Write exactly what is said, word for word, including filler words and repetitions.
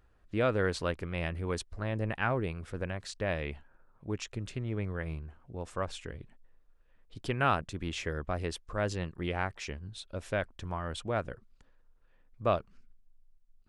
The other is like a man who has planned an outing for the next day, which continuing rain will frustrate. He cannot, to be sure, by his present reactions, affect tomorrow's weather. But